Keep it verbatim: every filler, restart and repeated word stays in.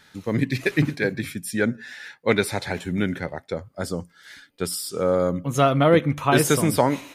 super mit identifizieren. Und es hat halt Hymnencharakter. Also das ähm, unser American Pie Ist das ein Song?